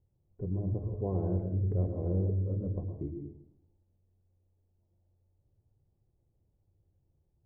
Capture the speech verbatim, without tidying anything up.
Dyma fy chwaer yn gadael yn y babi.